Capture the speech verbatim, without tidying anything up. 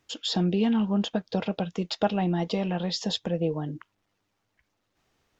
s'envien alguns vectors repartits per la imatge i la resta es prediuen.